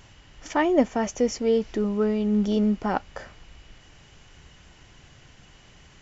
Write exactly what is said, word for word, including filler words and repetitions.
find the fastest way to Waringin Park